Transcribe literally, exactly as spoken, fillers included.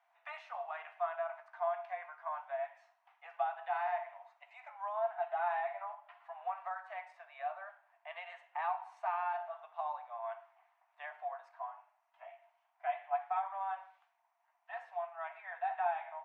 official way to find out if it's concave or convex is by the diagonals. If you can run a diagonal from one vertex to the other, and it is outside of the polygon, therefore it is concave. Okay, like if I run this one right here, that diagonal